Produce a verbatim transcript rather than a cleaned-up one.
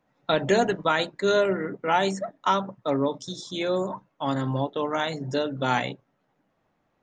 A dirt biker rides up a rocky hill on a motorized dirt bike.